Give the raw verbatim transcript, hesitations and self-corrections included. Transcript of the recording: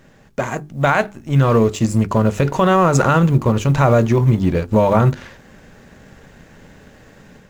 بعد بعد اینا رو چیز میکنه، فکر کنم از عمد میکنه چون توجه میگیره واقعا.